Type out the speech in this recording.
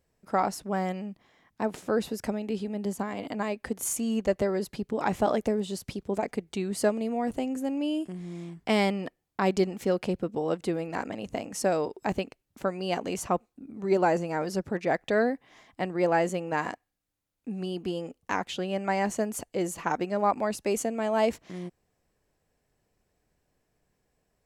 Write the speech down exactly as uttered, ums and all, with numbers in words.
across when I first was coming to human design, and I could see that there was people, I felt like there was just people that could do so many more things than me, mm-hmm. and I didn't feel capable of doing that many things. So I think for me, at least, help realizing I was a projector and realizing that me being actually in my essence is having a lot more space in my life. Mm.